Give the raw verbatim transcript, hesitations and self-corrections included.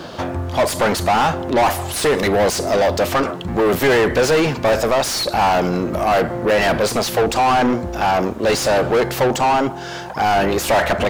Hot Springs Spa, life certainly was a lot different. We were very busy, both of us. Um, I ran our business full time, um, Lisa worked full time. Uh, you throw a couple of